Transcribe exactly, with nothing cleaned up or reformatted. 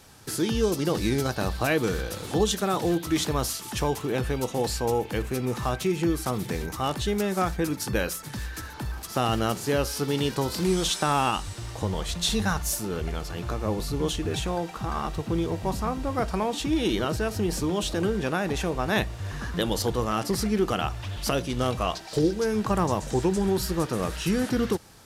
水曜日の夕方ごじからお送りしてます調布 エフエム 放送 エフエムはちじゅうさんてんはちメガヘルツ です。さあ夏休みに突入したこのしちがつ、皆さんいかがお過ごしでしょうか。特にお子さんとか楽しい夏休み過ごしてるんじゃないでしょうかね。でも外が暑すぎるから最近なんか公園からは子供の姿が消えてると